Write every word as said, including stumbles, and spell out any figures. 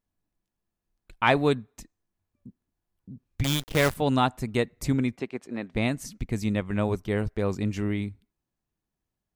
I would be careful not to get too many tickets in advance because you never know with Gareth Bale's injury